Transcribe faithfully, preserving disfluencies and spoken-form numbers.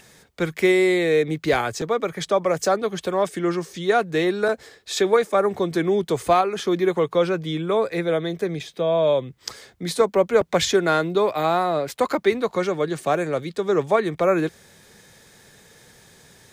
perché mi piace, poi perché sto abbracciando questa nuova filosofia del se vuoi fare un contenuto fallo, se vuoi dire qualcosa dillo, e veramente mi sto mi sto proprio appassionando a sto capendo cosa voglio fare nella vita, ovvero voglio imparare del